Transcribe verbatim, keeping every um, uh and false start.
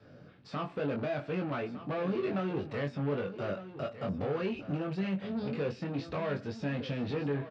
So I'm feeling bad for him, like, bro, he didn't know he was dancing with a a, a, a boy, you know what I'm saying? Mm-hmm. Because Cindy Starr is the same transgender